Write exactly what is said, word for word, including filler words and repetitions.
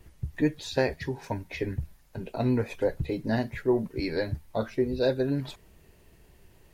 Good sexual function and unrestricted natural breathing are seen as evidence.